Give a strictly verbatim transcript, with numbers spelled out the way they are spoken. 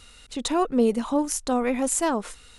She told me the whole story herself.